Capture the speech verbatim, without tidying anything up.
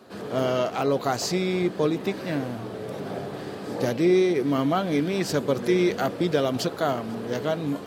uh, alokasi politiknya. Jadi memang ini seperti api dalam sekam, ya kan?